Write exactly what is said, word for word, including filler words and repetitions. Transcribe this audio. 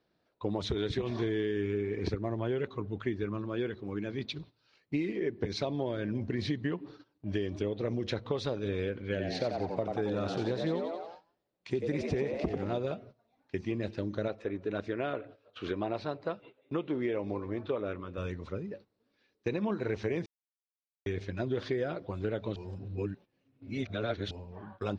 como asociación de hermanos mayores, Corpus Christi, hermanos mayores, como bien has dicho, y pensamos en un principio de, entre otras muchas cosas, de realizar por parte de la asociación. Qué triste es que Granada, que tiene hasta un carácter internacional, su Semana Santa, no tuviera un monumento a la Hermandad de Cofradía. Tenemos la referencia de Fernando Egea, cuando era con y plan